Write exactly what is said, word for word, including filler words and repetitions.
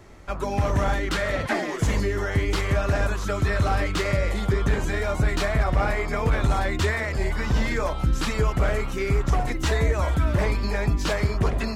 I'm going right back. See me right here, let us show just like that. Even Denzel say, damn, I ain't know it like that. Nigga, yeah, still bankhead, you can tell. Ain't nothing changed but the